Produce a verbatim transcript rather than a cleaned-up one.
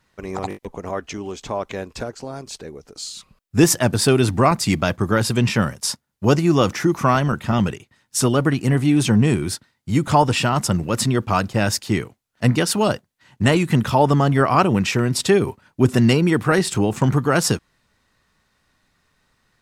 On the Aucoin Hart Jewelers Talk and Text line. Stay with us. This episode is brought to you by Progressive Insurance. Whether you love true crime or comedy, celebrity interviews or news, you call the shots on what's in your podcast queue. And guess what? Now you can call them on your auto insurance too with the Name Your Price tool from Progressive.